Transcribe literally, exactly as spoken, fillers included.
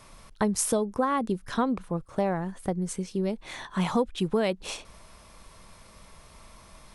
"I'm so glad you've come before Clara," said Missus Hewitt. "I hoped you would."